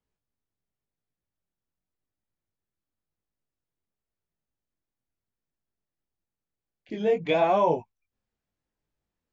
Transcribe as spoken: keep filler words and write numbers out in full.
Que legal!